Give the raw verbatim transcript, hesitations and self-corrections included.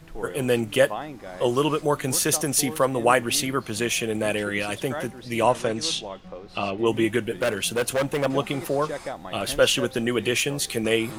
and then get a little bit more consistency from the wide receiver position in that area, I think that the offense uh, will be a good bit better. So that's one thing I'm looking for, uh, especially with the new additions. Can they